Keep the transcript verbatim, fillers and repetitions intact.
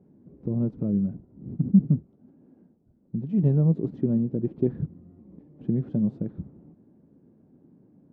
To hned spravíme. My totiž nejsme moc ostřílení tady v těch přímých přenosech.